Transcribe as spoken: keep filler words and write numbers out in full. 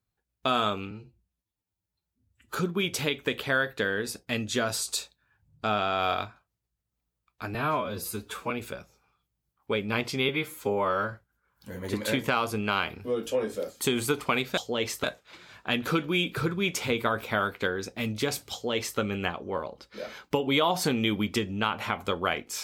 um, could we take the characters and just, uh, now it's the twenty-fifth. Wait, nineteen eighty-four right, to two thousand nine. Well, the twenty-fifth. So it was the twenty-fifth. Place that. And could we could we take our characters and just place them in that world? Yeah. But we also knew we did not have the rights